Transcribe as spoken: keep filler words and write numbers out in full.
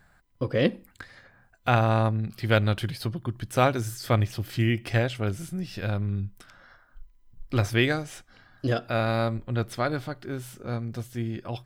Okay. Ähm, die werden natürlich super gut bezahlt. Es ist zwar nicht so viel Cash, weil es ist nicht ähm, Las Vegas. Ja. Ähm, und der zweite Fakt ist, ähm, dass die auch